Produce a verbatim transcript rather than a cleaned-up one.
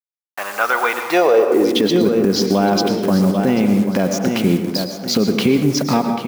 And another way to do it is just with this last and final thing, that's the cadence. So the cadence op